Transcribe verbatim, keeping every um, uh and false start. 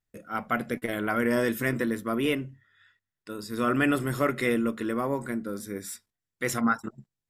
eh, aparte que a la vereda del frente les va bien, entonces, o al menos mejor que lo que le va a Boca, entonces pesa más, ¿no?